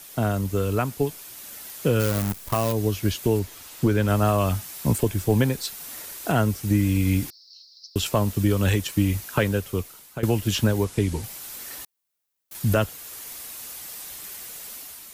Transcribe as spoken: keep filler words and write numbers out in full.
and uh, Lamport. Um, power was restored within an hour and forty-four minutes, and the was found to be on a H V high network, high voltage network cable. That